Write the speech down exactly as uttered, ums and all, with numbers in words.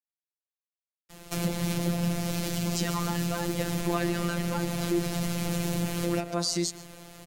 Tiens l'Allemagne, moi lire l'Allemagne, on l'a pas si